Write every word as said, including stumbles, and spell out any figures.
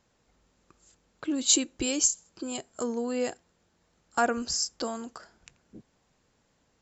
включи песни луи армстронг